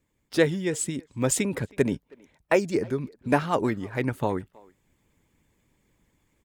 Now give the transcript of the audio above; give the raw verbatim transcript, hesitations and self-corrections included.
ꯆꯍꯤ ꯑꯁꯤ ꯃꯁꯤꯡ ꯈꯛꯇꯅꯤ꯫ ꯑꯩꯗꯤ ꯑꯗꯨꯝ ꯅꯍꯥ ꯑꯣꯏꯔꯤ ꯍꯥꯏꯅ ꯐꯥꯎꯏ꯫